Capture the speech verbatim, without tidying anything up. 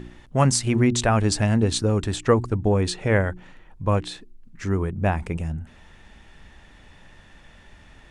Once he reached out his hand as though to stroke the boy's hair, but drew it back again.